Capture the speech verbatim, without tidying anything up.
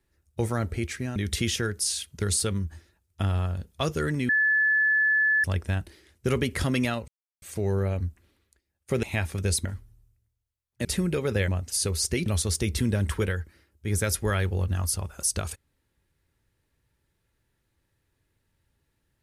over on Patreon. New t-shirts. There's some uh, other new like that that'll be coming out for um, for the half of this month. And tuned over there month. So stay and also stay tuned on Twitter, because that's where I will announce all that stuff.